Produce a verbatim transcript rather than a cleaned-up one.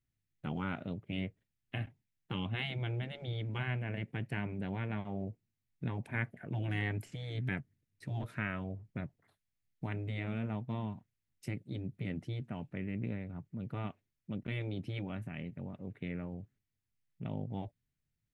แต่ว่าโอเคอ่ะต่อให้มันไม่ได้มีบ้านอะไรประจำแต่ว่าเราเราพักโรงแรมที่แบบชั่วคราวแบบวันเดียวแล้วเราก็เช็คอินเปลี่ยนที่ต่อไปเรื่อยๆครับมันก็มันก็ยังมีที่อยู่อาศัยแต่ว่าโอเคเราเราก็